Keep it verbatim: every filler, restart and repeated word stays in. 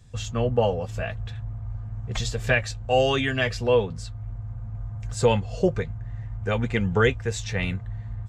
snowball effect. It just affects all your next loads. So I'm hoping that we can break this chain